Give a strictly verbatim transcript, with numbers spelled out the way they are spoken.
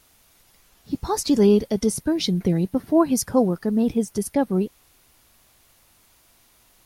He postulated a dispersion theory before his co-worker made his discovery.